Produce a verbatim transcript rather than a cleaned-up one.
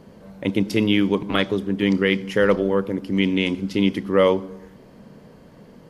and continue what Michael's been doing, great charitable work in the community, and continue to grow